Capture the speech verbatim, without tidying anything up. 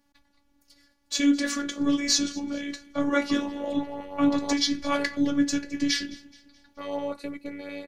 Two different releases were made, a regular one and a Digipack limited edition. Oh, can we get